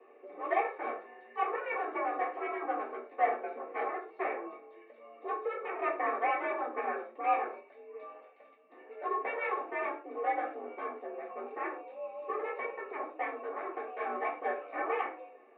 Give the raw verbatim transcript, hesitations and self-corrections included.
Invece, alcune documentazioni de los expertos en salud son: usted se encuentra grave o con los claros. Evita realizar actividades intensas bajo el sol y protege constantemente todas las chamadas.